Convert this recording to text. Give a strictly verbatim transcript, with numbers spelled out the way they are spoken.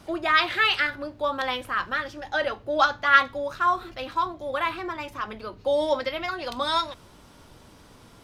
กูย้ายให้อะมึงกลัวแมลงสาบมากเลยใช่ไหมเออเดี๋ยวกูเอาจานกูเข้าไปห้องกูก็ได้ให้แมลงสาบมันอยู่กับกูมันจะได้ไม่ต้องอยู่กับมึง